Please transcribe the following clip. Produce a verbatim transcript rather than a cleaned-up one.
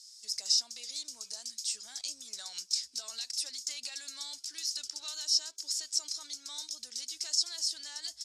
jusqu'à Chambéry, Modane, Turin et Milan. Dans l'actualité également, plus de pouvoir d'achat pour sept cent trente mille membres de l'Éducation nationale.